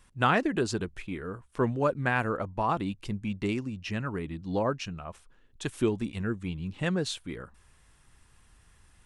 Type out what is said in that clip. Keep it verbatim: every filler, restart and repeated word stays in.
Neither does it appear from what matter a body can be daily generated large enough to fill the intervening hemisphere.